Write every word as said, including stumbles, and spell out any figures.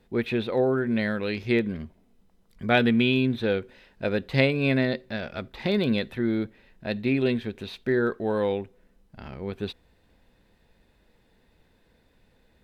which is ordinarily hidden, by the means of, of attaining it, uh, obtaining it through uh, dealings with the spirit world, uh, with the